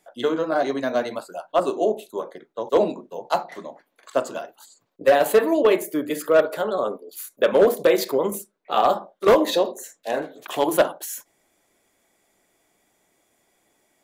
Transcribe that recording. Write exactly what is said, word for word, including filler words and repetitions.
いろいろな呼び名がありますが、まず大きく分けると、ロングとアップのふたつがあります。There are several ways to describe camera angles. The most basic ones are long shots and close-ups.